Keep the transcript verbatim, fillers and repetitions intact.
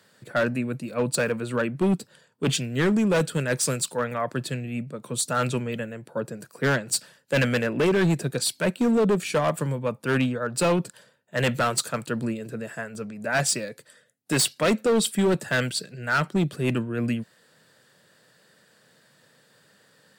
Icardi with the outside of his right boot, which nearly led to an excellent scoring opportunity, but Costanzo made an important clearance. Then a minute later, he took a speculative shot from about thirty yards out, and it bounced comfortably into the hands of Idasiak. Despite those few attempts, Napoli played really